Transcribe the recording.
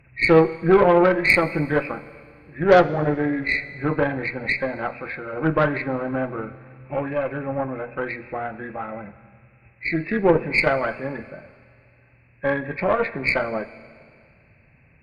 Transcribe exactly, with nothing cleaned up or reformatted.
So you're already something different. If you have one of these, your band is going to stand out for sure. Everybody's going to remember, oh yeah, they're the one with that crazy flying V violin. See, the keyboard can sound like anything. And guitars can sound like